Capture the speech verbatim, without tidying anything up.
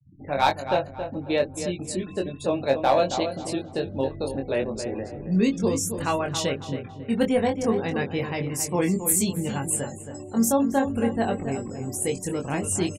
Charakter und wer Ziegen züchtet, insbesondere Tauernschecken züchtet, macht das mit Leib und Seele. Mythos Tauernschecken über die Rettung einer geheimnisvollen Ziegenrasse. Am Sonntag, dritter April um sechzehn Uhr dreißig